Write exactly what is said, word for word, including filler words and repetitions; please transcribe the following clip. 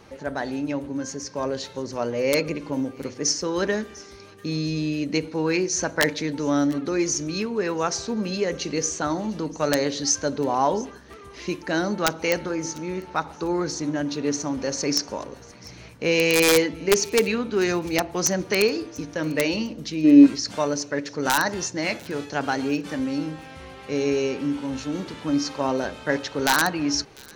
Trabalhei em algumas escolas de Pouso Alegre como professora e depois, a partir do ano dois mil, eu assumi a direção do Colégio Estadual, ficando até dois mil e quatorze na direção dessa escola. É, nesse período eu me aposentei e também de escolas particulares, né, que eu trabalhei também é, em conjunto com escola particular e escola